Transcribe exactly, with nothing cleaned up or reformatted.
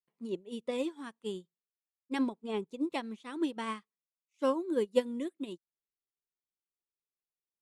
nhiệm y tế Hoa Kỳ. Năm một nghìn chín trăm sáu mươi ba, số người dân nước này